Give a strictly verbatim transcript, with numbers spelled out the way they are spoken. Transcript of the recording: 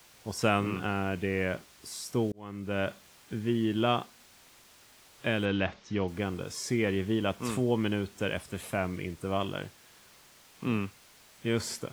Och sen mm. är det stående vila eller lätt joggande. Serievila mm. två minuter efter fem intervaller. Mm. Just det.